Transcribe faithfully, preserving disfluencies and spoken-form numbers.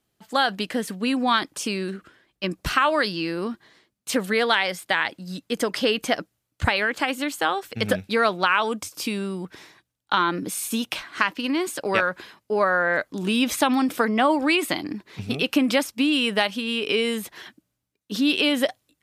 love because we want to empower you to realize that y- it's okay to prioritize yourself. Mm-hmm. It's you're allowed to um, seek happiness or yep. or leave someone for no reason. Mm-hmm. It can just be that he is he is